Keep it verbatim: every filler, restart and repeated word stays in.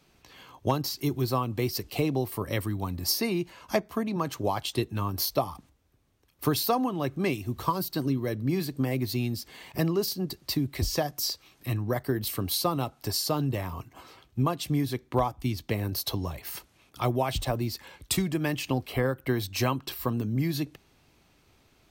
Once it was on basic cable for everyone to see, I pretty much watched it nonstop. For someone like me, who constantly read music magazines and listened to cassettes and records from sunup to sundown, Much Music brought these bands to life. I watched how these two-dimensional characters jumped from the music